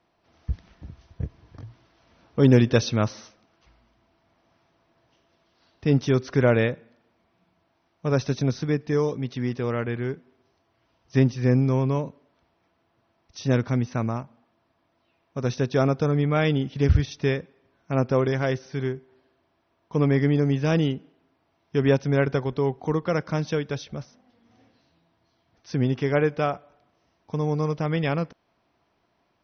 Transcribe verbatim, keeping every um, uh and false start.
お祈りいたします。天地を作られ、私たちのすべてを導いておられる全知全能の父なる神様、私たちはあなたの御前にひれ伏してあなたを礼拝するこの恵みの御座に呼び集められたことを心から感謝をいたします。罪に汚れたこの者のためにあなた